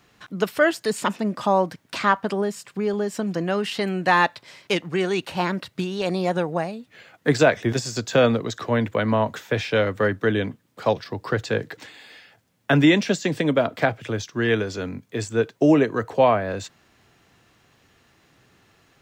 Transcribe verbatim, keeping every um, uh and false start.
The first is something called capitalist realism, the notion that it really can't be any other way. Exactly. This is a term that was coined by Mark Fisher, a very brilliant cultural critic. And the interesting thing about capitalist realism is that all it requires